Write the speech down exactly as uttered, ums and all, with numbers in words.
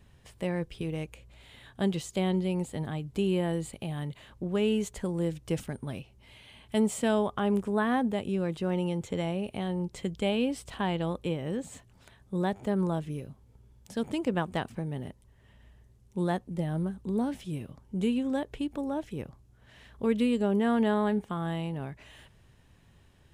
therapeutic understandings and ideas and ways to live differently. And so I'm glad that you are joining in today, and today's title is Let Them Love You. So think about that for a minute. Let them love you. Do you let people love you? Or do you go, no, no, I'm fine, or